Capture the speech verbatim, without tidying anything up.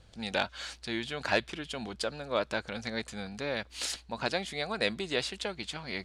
입니다. 저 요즘 갈피를 좀 못 잡는 것 같다 그런 생각이 드는데 뭐 가장 중요한 건 엔비디아 실적이죠. 예,